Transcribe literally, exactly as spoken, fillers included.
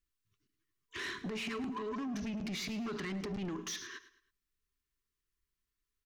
Deixeu-ho coure uns vint-i-cinc o trenta minuts.